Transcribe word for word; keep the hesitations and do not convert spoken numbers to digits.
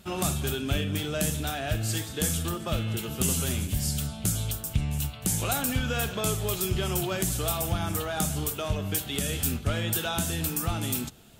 Lunch that had made me late, and I had six decks for a boat to the Philippines. Well, I knew that boat wasn't gonna wait, so I wound her out for a dollar fifty-eight and prayed that I didn't run into